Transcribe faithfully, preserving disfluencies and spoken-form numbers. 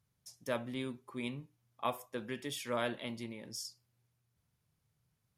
W. Quinn of the British Royal Engineers.